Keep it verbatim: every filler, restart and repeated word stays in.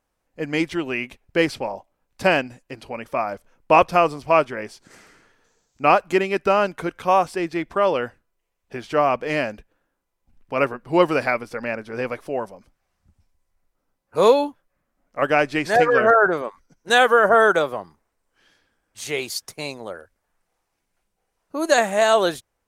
in Major League Baseball, ten in twenty-five. Bob Townsend's Padres, not getting it done could cost A J Preller his job and whatever whoever they have as their manager. They have like four of them. Who? Our guy Jace Never Tingler. Never heard of him. Never heard of him. Jace Tingler. Who the hell is